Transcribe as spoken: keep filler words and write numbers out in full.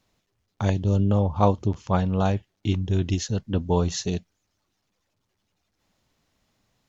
"I don't know how to find life in the desert," the boy said.